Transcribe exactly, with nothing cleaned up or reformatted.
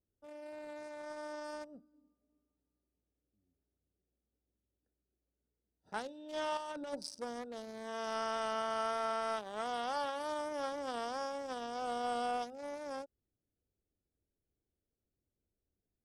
حي على الصلاة